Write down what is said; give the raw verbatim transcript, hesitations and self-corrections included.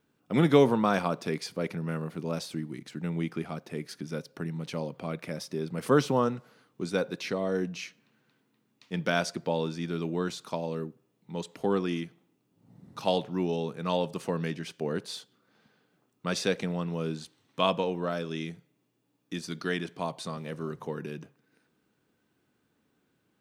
I'm going to go over my hot takes if I can remember for the last three weeks. We're doing weekly hot takes because that's pretty much all a podcast is. My first one was that the charge in basketball is either the worst call or most poorly called rule in all of the four major sports. My second one was Baba O'Riley is the greatest pop song ever recorded.